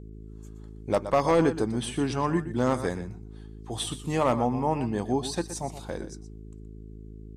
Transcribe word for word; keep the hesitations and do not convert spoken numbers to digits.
La parole est à Monsieur Jean-Luc Blainven, pour soutenir l'amendement numéro sept cent treize.